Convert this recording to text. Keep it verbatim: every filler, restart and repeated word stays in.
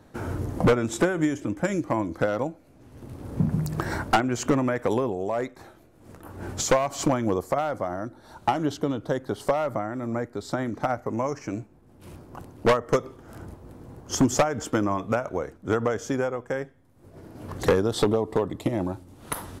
But instead of using a ping pong paddle, I'm just going to make a little light soft swing with a five iron. I'm just going to take this five iron and make the same type of motion where I put some side spin on it that way. Does everybody see that okay? Okay, this will go toward the camera.